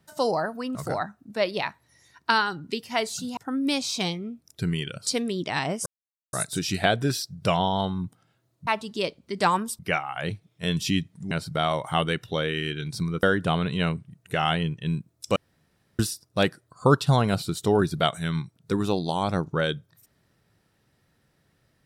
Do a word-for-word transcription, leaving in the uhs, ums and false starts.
Four. We okay. four. But yeah. Um, because she had permission to meet us. To meet us. Right. So she had this Dom. Had to get the Dom's guy. And she asked about how they played and some of the very dominant, you know, guy. And, and but just like her telling us the stories about him, there was a lot of red.